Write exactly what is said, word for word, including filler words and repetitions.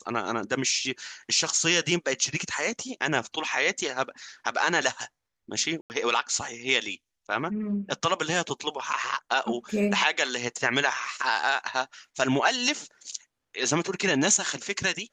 انا انا ده مش الشخصيه دي بقت شريكه حياتي، انا في طول حياتي هبقى, هبقى انا لها. ماشي، وهي والعكس صحيح، هي لي. فاهمه؟ مم. الطلب اللي هي تطلبه هحققه، اوكي. الحاجه اللي هي تعملها هحققها. فالمؤلف زي ما تقول كده نسخ الفكره دي